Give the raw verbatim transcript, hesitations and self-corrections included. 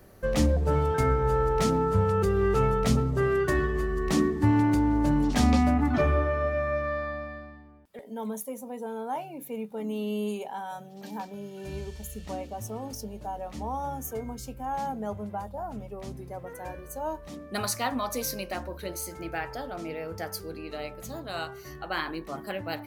नमस्ते सबैजनालाई फेरि पनि हामी उपस्थित भएका छौँ सुनिता र म सो म शिखा मेलबर्नबाट मेरो दुईटा बच्चाहरू छ। नमस्कार, म चाहिँ सुनिता पोखरेल सिडनीबाट र मेरो एउटा छोरी रहेको छ र अब हामी भर्खरै